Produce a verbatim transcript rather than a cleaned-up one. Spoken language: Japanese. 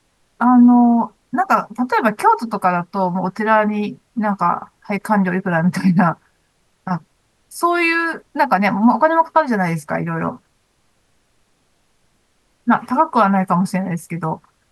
あの、なんか、例えば京都とかだと、もうお寺になんか、はい、官料いくらみたいな、あ、そういう、なんかね、まあ、お金もかかるじゃないですか、いろいろ。まあ、高くはないかもしれないですけど。